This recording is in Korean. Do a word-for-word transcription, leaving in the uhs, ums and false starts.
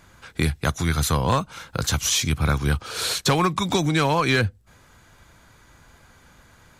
예, 약국에 가서 잡수시기 바라고요. 자, 오늘 끝곡은요. 예.